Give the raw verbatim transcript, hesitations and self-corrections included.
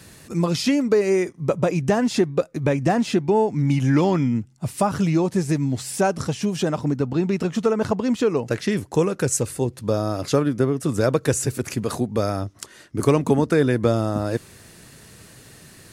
מרשים בעידן, שב, בעידן שבו מילון הפך להיות איזה מוסד חשוב שאנחנו מדברים בהתרגשות על המחברים שלו. תקשיב, כל הכספות, ב... עכשיו אני מדבר קצת, זה היה בכספת, כי בחו... ב... בכל המקומות האלה, ב...